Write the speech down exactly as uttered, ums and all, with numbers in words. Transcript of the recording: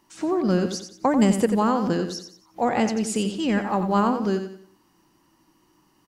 for loops, or nested while loops, or as we see here, a while loop.